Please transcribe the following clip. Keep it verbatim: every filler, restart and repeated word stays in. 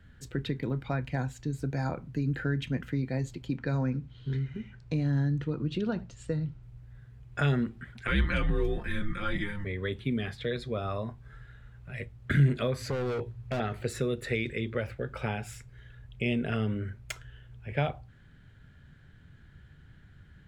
This particular podcast is about the encouragement for you guys to keep going. Mm-hmm. And what would you like to say? Um, I'm Emerald, and I am a Reiki master as well. I also uh, facilitate a breathwork class, and um, I got